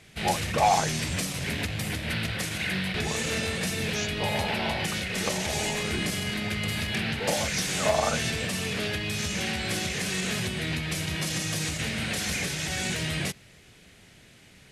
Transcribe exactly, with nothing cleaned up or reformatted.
or die. When sparks die, what's night?